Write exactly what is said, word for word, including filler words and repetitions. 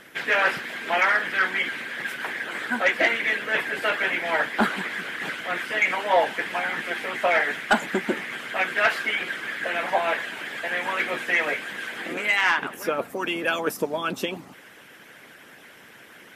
Just, my arms are weak. I can't even lift this up anymore. I'm saying hello because my arms are so tired. I'm dusty and I'm hot and I want to go sailing. Yeah. It's uh, forty-eight hours to launching.